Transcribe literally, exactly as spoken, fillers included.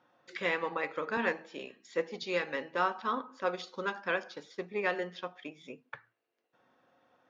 L-iskema Microguarantee se tiġi emendata sabiex tkun aktar aċċessibbli għall-intrapriżi.